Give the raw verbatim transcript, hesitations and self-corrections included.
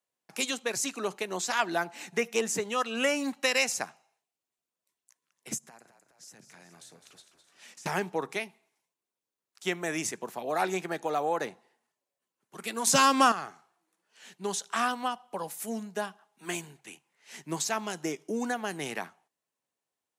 aquellos versículos que nos hablan de que el Señor le interesa estar cerca de nosotros. ¿Saben por qué? ¿Quién me dice? Por favor, alguien que me colabore. Porque nos ama. Nos ama profundamente. Nos ama de una manera